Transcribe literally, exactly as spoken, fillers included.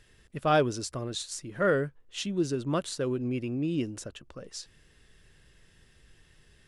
If I was astonished to see her, she was as much so in meeting me in such a place.